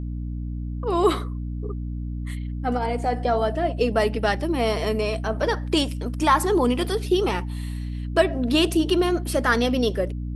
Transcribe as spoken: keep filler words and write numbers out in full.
ओह। हमारे साथ क्या हुआ था, एक बार की बात है, मैंने अब मतलब क्लास में मॉनिटर तो थी मैं, बट ये थी कि मैं शैतानियां भी नहीं करती।